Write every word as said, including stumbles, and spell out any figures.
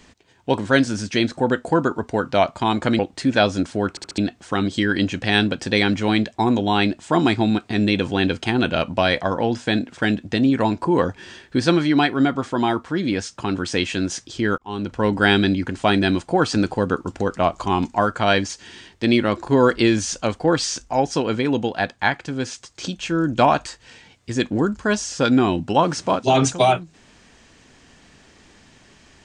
Welcome friends, this is James Corbett, Corbett Report dot com, coming out two thousand fourteen from here in Japan, but today I'm joined on the line from my home and native land of Canada by our old friend Denis Rancourt, who some of you might remember from our previous conversations here on the program, and you can find them, of course, in the Corbett Report dot com archives. Denis Rancourt is, of course, also available at activist teacher. Is it WordPress? Uh, no, Blogspot. Blogspot.